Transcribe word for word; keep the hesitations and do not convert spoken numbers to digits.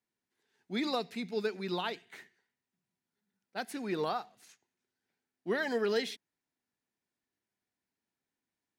We love people that we like. That's who we love. We're in a relationship.